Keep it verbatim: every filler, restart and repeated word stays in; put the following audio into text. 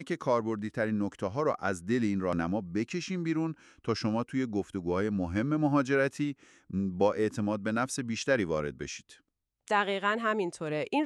که کاربردی ترین نکته ها را از دل این راهنما بکشیم بیرون تا شما توی گفتگوهای مهم مهاجرتی با اعتماد به نفس بیشتری وارد بشید. دقیقاً همینطوره. این